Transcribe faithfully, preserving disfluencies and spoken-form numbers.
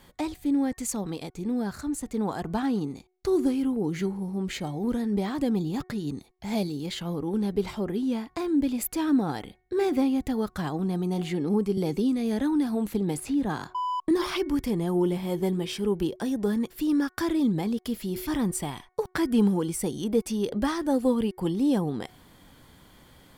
ألف وتسعمائة وخمسة وأربعين تظهر وجوههم شعوراً بعدم اليقين. هل يشعرون بالحرية أم بالاستعمار؟ ماذا يتوقعون من الجنود الذين يرونهم في المسيرة؟ نحب تناول هذا المشروب أيضاً في مقر الملك في فرنسا. أقدمه لسيدتي بعد ظهر كل يوم.